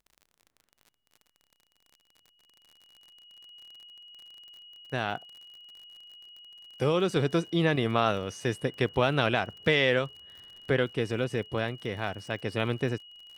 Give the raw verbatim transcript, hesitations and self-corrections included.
O sea, todos los objetos inanimados este, que puedan hablar, pero, pero que solo se puedan quejar. O sea, que solamente se